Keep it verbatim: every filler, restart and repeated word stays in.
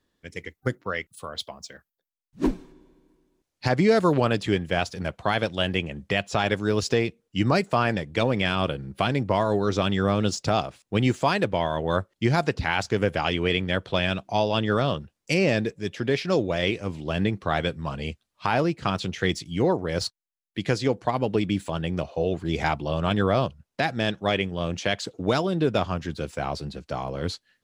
I'm going to take a quick break for our sponsor. Have you ever wanted to invest in the private lending and debt side of real estate? You might find that going out and finding borrowers on your own is tough. When you find a borrower, you have the task of evaluating their plan all on your own. And the traditional way of lending private money highly concentrates your risk because you'll probably be funding the whole rehab loan on your own. That meant writing loan checks well into the hundreds of thousands of dollars,